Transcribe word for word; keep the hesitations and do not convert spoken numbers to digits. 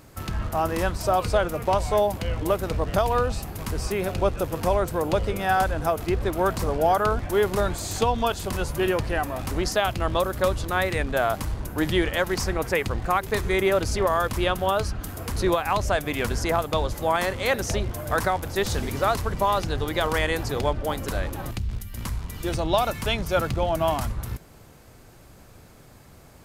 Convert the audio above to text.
On the south side of the bustle, look at the propellers to see what the propellers were looking at and how deep they were to the water. We have learned so much from this video camera. We sat in our motor coach tonight and uh, reviewed every single tape, from cockpit video to see where our R P M was, to uh, outside video to see how the boat was flying, and to see our competition, because I was pretty positive that we got ran into at one point today. There's a lot of things that are going on.